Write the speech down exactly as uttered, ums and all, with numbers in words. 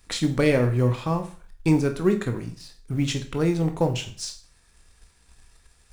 you bear your half in the trickeries which it plays on conscience.